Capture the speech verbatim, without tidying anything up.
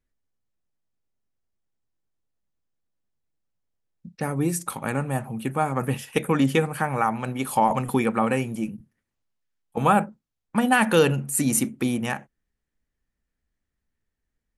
จาวิสของไอรอนแมนผมคิดว่ามันเป็นเทคโนโลยีที่ค่อนข้างล้ำมันวิเคราะห์มันคุยกับเราได้จริงๆผมว่าไม่น่าเกินสี่สิบปีเนี้ย